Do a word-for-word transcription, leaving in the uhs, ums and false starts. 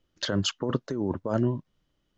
Transporte urbano